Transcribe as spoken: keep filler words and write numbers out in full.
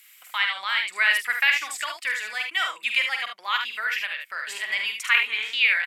final lines, whereas professional sculptors are like, no, you get like a blocky version of it first, mm-hmm. and then you tighten it here,